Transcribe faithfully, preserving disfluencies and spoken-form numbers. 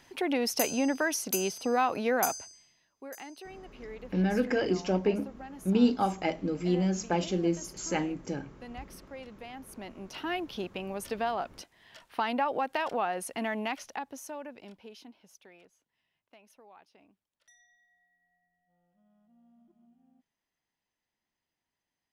introduced at universities throughout Europe. We're entering the period of America is dropping me off at Novena Specialist Center. The next great advancement in timekeeping was developed. Find out what that was in our next episode of Inpatient Histories. Thanks for watching.